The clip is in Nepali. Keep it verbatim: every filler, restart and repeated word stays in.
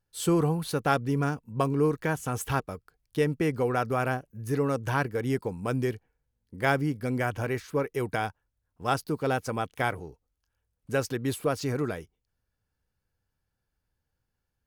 सोह्रौँ शताब्दीमा बङ्गलोरका संस्थापक केम्पे गौडाद्वारा जीर्णोद्धार गरिएको मन्दिर गावी गङ्गाधरेश्वर एउटा वास्तुकला चमत्कार हो जसले विश्वासीहरूलाई